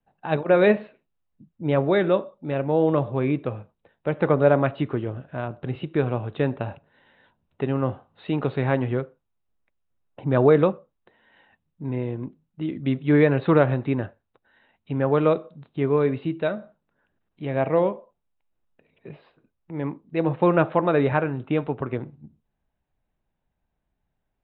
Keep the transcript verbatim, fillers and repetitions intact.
Alguna vez mi abuelo me armó unos jueguitos, pero esto cuando era más chico yo, a principios de los ochenta, tenía unos cinco o seis años yo, y mi abuelo, me, di- vi- yo vivía en el sur de Argentina, y mi abuelo llegó de visita y agarró, es- me- digamos, fue una forma de viajar en el tiempo porque